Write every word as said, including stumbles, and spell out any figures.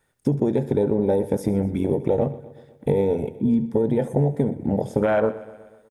Tú podrías crear un live así en vivo, claro, eh, y podrías como que mostrar.